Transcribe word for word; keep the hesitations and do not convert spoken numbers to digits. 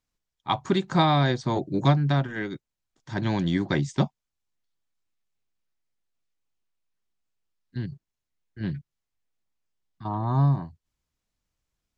아프리카에서 우간다를 다녀온 이유가 있어? 응, 응. 아,